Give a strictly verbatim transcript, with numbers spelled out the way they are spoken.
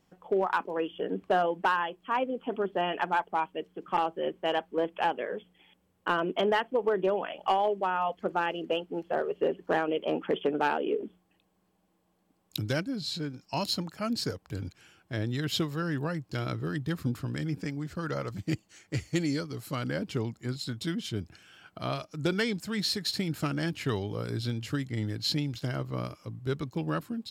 core operations. So by tithing ten percent of our profits to causes that uplift others. Um, and that's what we're doing, all while providing banking services grounded in Christian values. That is an awesome concept, and and you're so very right, uh, very different from anything we've heard out of any other financial institution. Uh, the name three sixteen Financial uh, is intriguing. It seems to have a, a biblical reference.